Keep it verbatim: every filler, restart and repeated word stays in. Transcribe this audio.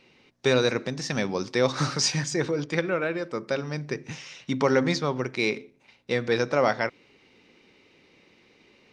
pero de repente se me volteó, o sea, se volteó el horario totalmente. Y por lo mismo, porque empecé a trabajar